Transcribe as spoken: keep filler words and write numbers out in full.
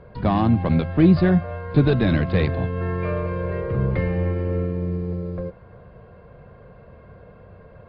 Gone from the freezer to the dinner table.